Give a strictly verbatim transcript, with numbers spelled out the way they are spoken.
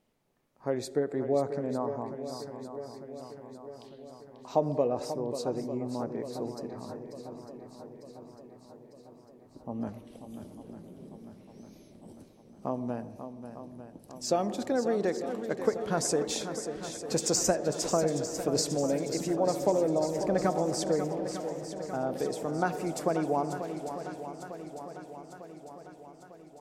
Holy Spirit, be working in our hearts. Humble us, Lord, so that you might be exalted high. Amen. Amen. Amen. So I'm just going to read a, a quick passage just to set the tone for this morning. If you want to follow along, it's going to come on the screen. Uh, but it's from Matthew twenty-one.